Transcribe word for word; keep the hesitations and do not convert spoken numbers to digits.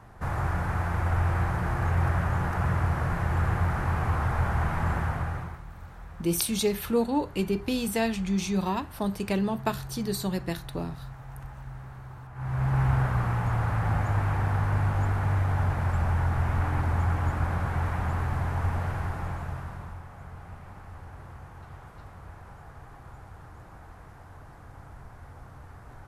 Des sujets floraux et des paysages du Jura font également partie de son répertoire.